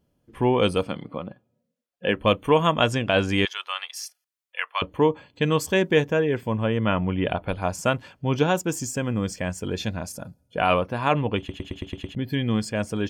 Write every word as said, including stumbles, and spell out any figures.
پرو اضافه میکنه. ایرپاد پرو هم از این قضیه جدا نیست. ایرپاد پرو که نسخه بهتر ایرفون های معمولی اپل هستن، مجهز به سیستم نویز کنسلیشن هستن که البته هر موقع که میتونی نویز کنسلیشن